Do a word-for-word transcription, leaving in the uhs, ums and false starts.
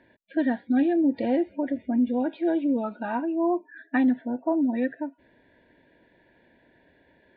Für das neue Modell wurde von Giorgio Giugiaro eine vollkommen neue Karosserie